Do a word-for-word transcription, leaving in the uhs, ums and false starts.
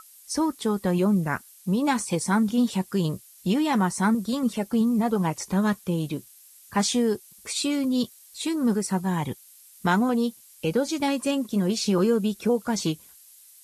総長と呼んだ、水瀬参議百院、湯山参議百院などが伝わっている。歌集、句集に、春無草がある。孫に、江戸時代前期の医師及び教科史、